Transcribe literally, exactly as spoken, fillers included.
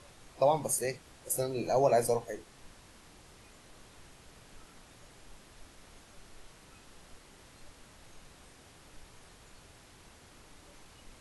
طبعا، بس ايه، بس انا الاول عايز اروح ايه.